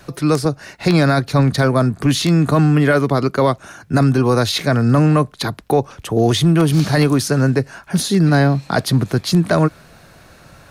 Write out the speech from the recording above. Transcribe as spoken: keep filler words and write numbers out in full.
들러서 행여나 경찰관 불신 검문이라도 받을까봐 남들보다 시간을 넉넉 잡고 조심조심 다니고 있었는데 할 수 있나요? 아침부터 진땀을